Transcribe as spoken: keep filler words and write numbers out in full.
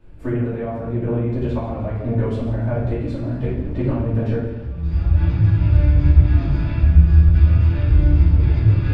freedom that they offer, the ability to just hop on a bike and go somewhere, have it take you somewhere, take, take on an adventure.